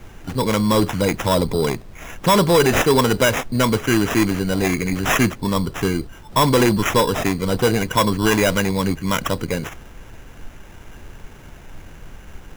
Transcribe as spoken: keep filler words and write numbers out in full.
It's not going to motivate Tyler Boyd. Tyler Boyd is still one of the best number three receivers in the league, and he's a suitable number two. Unbelievable slot receiver, and I don't think the Cardinals really have anyone who can match up against